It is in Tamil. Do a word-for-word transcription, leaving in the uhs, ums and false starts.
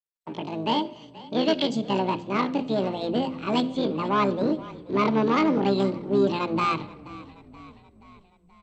எதிர்கட்சி தலைவர் நாற்பத்தி ஏழு வயது அலெக்சி நவால்னி மர்மமான முறையில் உயிரிழந்தார்.